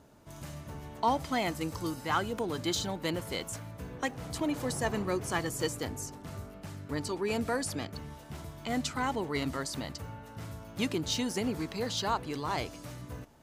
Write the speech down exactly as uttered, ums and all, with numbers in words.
All plans include valuable additional benefits like twenty-four seven roadside assistance, rental reimbursement, and travel reimbursement. You can choose any repair shop you like.